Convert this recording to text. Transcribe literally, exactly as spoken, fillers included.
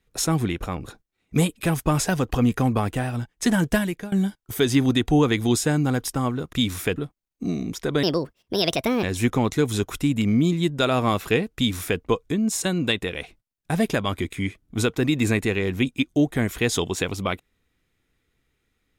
sans vous les prendre. Mais quand vous pensez à votre premier compte bancaire, tu sais, dans le temps à l'école, là, vous faisiez vos dépôts avec vos scènes dans la petite enveloppe, puis vous faites là. Hum, c'était bien beau. Mais avec le temps... À ce vieux compte-là vous a coûté des milliers de dollars en frais, puis vous ne faites pas une scène d'intérêt. Avec la Banque Q, vous obtenez des intérêts élevés et aucun frais sur vos services bancaires.